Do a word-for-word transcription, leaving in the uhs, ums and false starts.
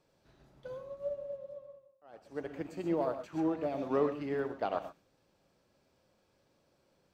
All right, so we're going to continue our tour down the road here. We've got our